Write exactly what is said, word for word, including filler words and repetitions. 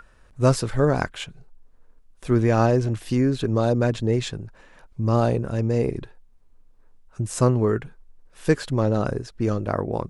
Thus of her action, through the eyes infused in my imagination, mine I made, and sunward fixed mine eyes beyond our want.